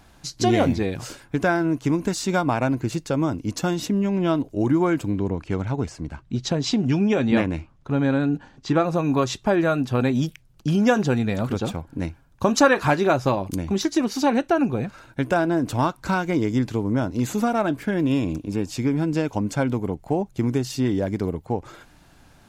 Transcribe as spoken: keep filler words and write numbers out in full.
시점이 예. 언제예요? 일단 김응태 씨가 말하는 그 시점은 이천십육 년 오, 유월 정도로 기억을 하고 있습니다. 이천십육 년이요? 네네. 그러면은 지방선거 십팔 년 전에 이 년 전이네요. 그렇죠. 그렇죠? 네. 검찰에 가져가서 네. 그럼 실제로 수사를 했다는 거예요? 일단은 정확하게 얘기를 들어보면 이 수사라는 표현이 이제 지금 현재 검찰도 그렇고 김응태 씨의 이야기도 그렇고